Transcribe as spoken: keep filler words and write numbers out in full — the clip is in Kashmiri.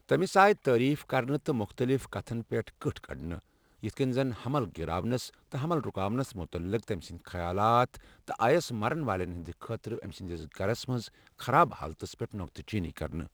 تٔمِس آیہِ تعریف کرنہٕ تہٕ مُختٔلِف کتھَن پٮ۪ٹھ کٕٹھ کڑنہٕ، یِتھ کٔنۍ زن حمل گِراونس تہٕ حمل رُکاونس مُتعلق تٔمۍ سٕنٛدۍ خیالات، تہٕ آیَس مرن والٮ۪ن ہٕنٛدِ خٲطرٕ أمۍ سٕنٛدِس گَرس منٛز خراب حالتَس پٮ۪ٹھ نکتہٕ چینی کرنہٕ۔